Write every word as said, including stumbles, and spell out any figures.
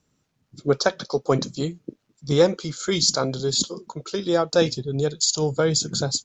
From a technical point of view, the M P three standard is still completely outdated, and yet it's still very successful.